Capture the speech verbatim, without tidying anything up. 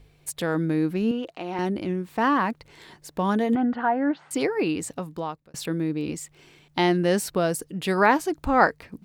movie, and in fact spawned an entire series of blockbuster movies. And this was Jurassic Park,